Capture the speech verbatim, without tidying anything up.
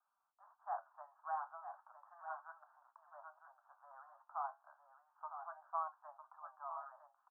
Each app sends routers up to two hundred fifty messages of various types, from twenty-five cents to a dollar each.